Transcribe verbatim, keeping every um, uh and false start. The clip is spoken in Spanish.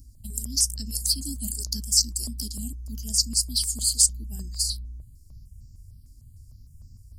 Algunas habían sido derrotadas el día anterior por las mismas fuerzas cubanas.